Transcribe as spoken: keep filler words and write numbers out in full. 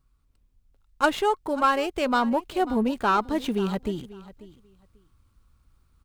અશોક કુમારે તેમાં મુખ્ય ભૂમિકા ભજવી હતી.